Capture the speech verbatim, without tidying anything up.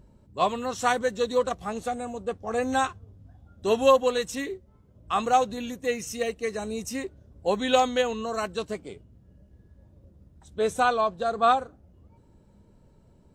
governor সাহেবের যদি ওটা ফাংশনের মধ্যে পড়েন না, তবুও বলেছি, আমরাও দিল্লিতে ইসিআইকে জানিয়েছি অবিলম্বে অন্য রাজ্য থেকে স্পেশাল অবজারভার